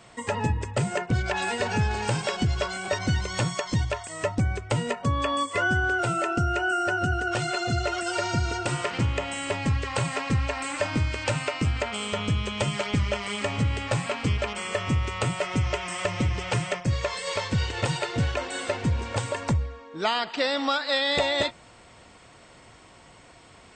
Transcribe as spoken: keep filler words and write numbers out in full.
लाखे में एक